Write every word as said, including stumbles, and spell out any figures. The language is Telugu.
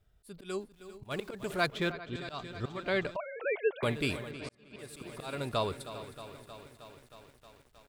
స్థితులు మణికట్టు ఫ్రాక్చర్ లేదా రుమటాయిడ్ వంటి కారణం కావచ్చు.